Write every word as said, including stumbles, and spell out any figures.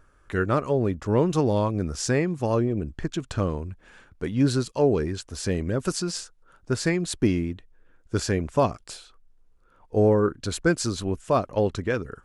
not only drones along in the same volume and pitch of tone, but uses always the same emphasis, the same speed, the same thoughts, or dispenses with thought altogether.